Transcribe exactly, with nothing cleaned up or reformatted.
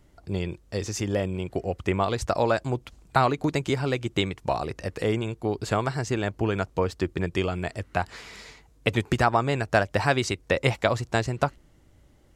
niin ei se silleen niin kuin optimaalista ole, mutta tämä oli kuitenkin ihan legitiimit vaalit. Et ei niin kuin, se on vähän silleen pulinat pois -tyyppinen tilanne, että, että nyt pitää vaan mennä täällä, että hävisitte ehkä osittain sen takia.